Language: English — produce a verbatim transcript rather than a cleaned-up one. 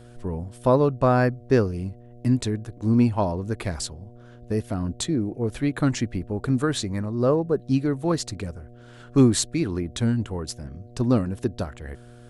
April, followed by Billy, entered the gloomy hall of the castle. They found two or three country people conversing in a low but eager voice together, who speedily turned towards them to learn if the doctor had